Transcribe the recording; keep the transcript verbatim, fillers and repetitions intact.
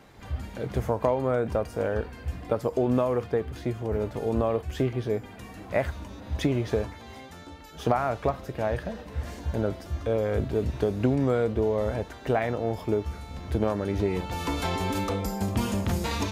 te voorkomen dat, er, dat we onnodig depressief worden, dat we onnodig psychische, echt psychische, zware klachten krijgen. En dat, uh, dat, dat doen we door het kleine ongeluk te normaliseren.